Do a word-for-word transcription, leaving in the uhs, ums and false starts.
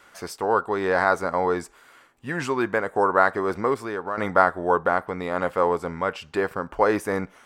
Historically, it hasn't always usually been a quarterback. It was mostly a running back award back when the N F L was a much different place. And